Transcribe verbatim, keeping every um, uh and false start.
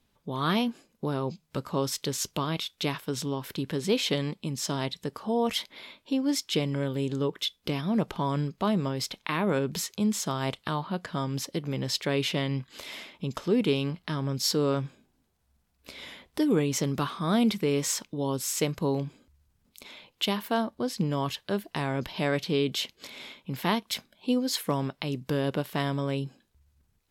Why? Well, because despite Jaffa's lofty position inside the court, he was generally looked down upon by most Arabs inside al-Hakam's administration, including al-Mansur. The reason behind this was simple. Jaffa was not of Arab heritage. In fact, he was from a Berber family.